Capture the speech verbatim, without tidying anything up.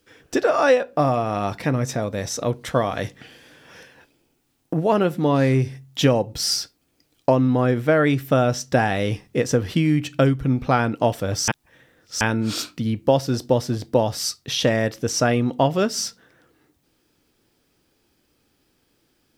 Did I? Ah, uh, can I tell this? I'll try. One of my jobs on my very first day, it's a huge open plan office, and the boss's boss's boss shared the same office.